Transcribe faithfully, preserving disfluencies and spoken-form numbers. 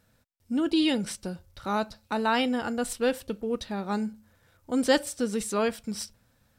Nur die Jüngste trat alleine an das zwölfte Boot heran und setzte sich seufzend